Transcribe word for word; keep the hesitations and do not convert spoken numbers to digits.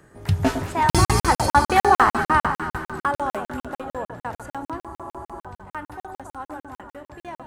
แซลมอนผัดซอสเปรี้ยวหวานค่ะอร่อยมีประโยชน์กับแซลมอนทานคู่กับซอสหวานๆเปรี้ยวๆ